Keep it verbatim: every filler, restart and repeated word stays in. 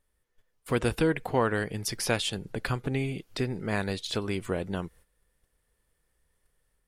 For the third quarter in succession, the company didn't manage to leave red numbers.